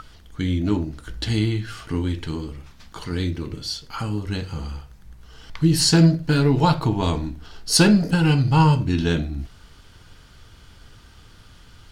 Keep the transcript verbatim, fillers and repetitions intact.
Qui nunc te fruitur credulus aurea. Qui semper vacuam, semper amabilem.